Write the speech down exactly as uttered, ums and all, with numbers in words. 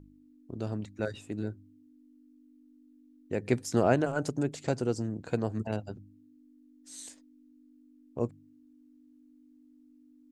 Oder haben die gleich viele? Ja, gibt es nur eine Antwortmöglichkeit oder sind, können auch mehrere? Okay.